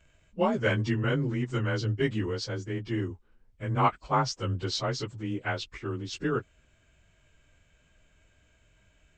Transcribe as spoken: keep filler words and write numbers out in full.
Why then do men leave them as ambiguous as they do, and not class them decisively as purely spiritual?